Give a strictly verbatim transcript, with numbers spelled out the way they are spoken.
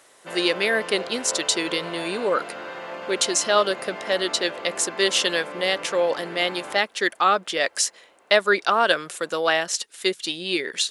the American Institute in New York, which has held a competitive exhibition of natural and manufactured objects every autumn for the last fifty years.